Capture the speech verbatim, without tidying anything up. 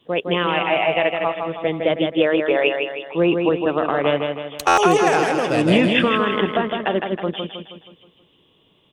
Right, right now, now I, I got a call from a friend, Debbie Berry Berry, great voiceover artist. Oh, yeah, I know that. Neutron and a bunch of other people.